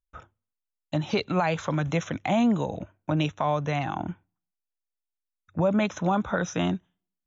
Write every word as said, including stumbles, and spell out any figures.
and hit life from a different angle when they fall down? What makes one person